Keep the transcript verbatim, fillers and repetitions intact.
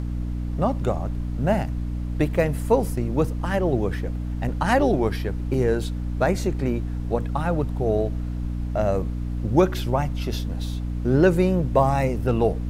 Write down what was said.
not God, man, became filthy with idol worship. And idol worship is basically what I would call uh, works righteousness, living by the law.